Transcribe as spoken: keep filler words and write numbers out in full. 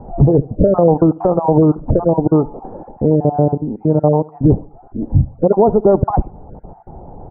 with turnover, turnover, turnover, and, you know, just, and it wasn't their best.